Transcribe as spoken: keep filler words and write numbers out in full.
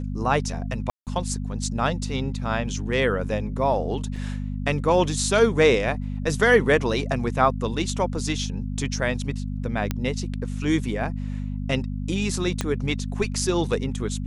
lighter, and by consequence nineteen times rarer than gold, and gold is so rare as very readily and without the least opposition to transmit the magnetic effluvia and easily to admit quicksilver into its